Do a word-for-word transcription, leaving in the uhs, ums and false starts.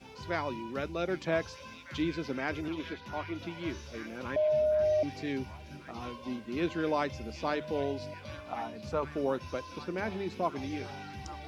value. Red letter text, Jesus, imagine he was just talking to you. Amen. I to uh, the, the Israelites, the disciples, uh, and so forth. But just imagine he's talking to you.